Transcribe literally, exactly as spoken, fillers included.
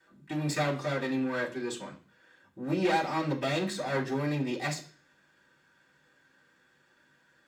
doing SoundCloud anymore after this one. We at On the Banks are joining the S